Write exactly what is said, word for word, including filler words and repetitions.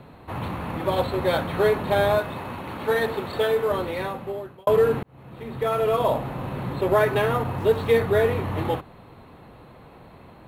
You've also got trim tabs, transom saver on the outboard motor. She's got it all. So right now, let's get ready and we'll